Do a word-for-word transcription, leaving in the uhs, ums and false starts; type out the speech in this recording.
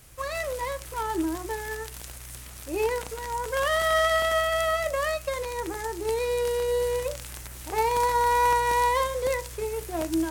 When that's my mother is more than I can ever be, and if she's ignored.